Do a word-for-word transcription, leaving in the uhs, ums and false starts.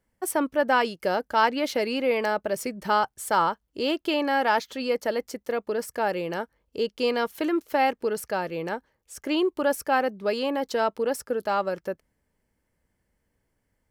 असाम्प्रदायिक कार्यशरीरेण प्रसिद्धा सा एकेन राष्ट्रियचलच्चित्र पुरस्कारेण, एकेन फिल्म् फेर् पुरस्कारेण, स्क्रीन् पुरस्कारद्वयेन च पुरस्कृता वर्तते।